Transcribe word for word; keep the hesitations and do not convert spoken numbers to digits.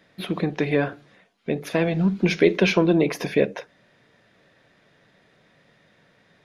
Zug hinterher, wenn zwei Minuten später schon der nächste fährt.